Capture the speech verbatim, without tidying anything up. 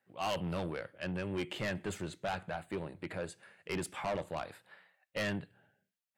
out of nowhere, and then we can't disrespect that feeling because it is part of life. And